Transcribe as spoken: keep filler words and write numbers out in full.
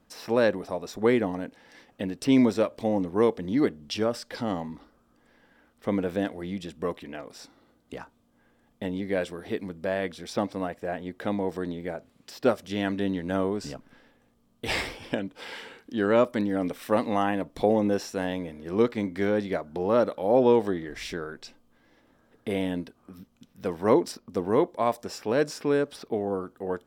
sled with all this weight on it, and the team was up pulling the rope, and you had just come from an event where you just broke your nose. Yeah. And you guys were hitting with bags or something like that, and you come over and you got stuff jammed in your nose. Yep. And you're up and you're on the front line of pulling this thing, and you're looking good. You got blood all over your shirt. And the ropes, the rope off the sled slips or or